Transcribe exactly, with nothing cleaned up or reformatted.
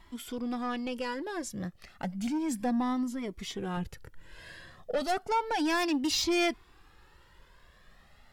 bu sorunu haline gelmez mi? Diliniz damağınıza yapışır artık. Odaklanma yani bir şeye